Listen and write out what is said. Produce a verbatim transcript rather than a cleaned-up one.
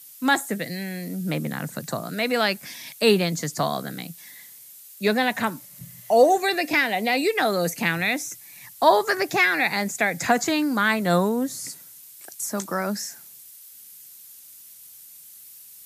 Must have been, maybe not a foot taller, maybe like eight inches taller than me. You're going to come over the counter. Now, you know those counters. Over the counter and start touching my nose. That's so gross.